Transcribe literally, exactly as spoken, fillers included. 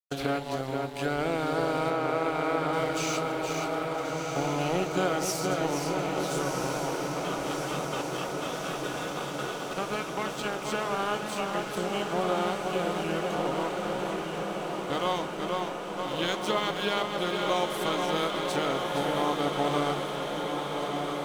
یه جاری عبدالله فزه چه کنانه کنن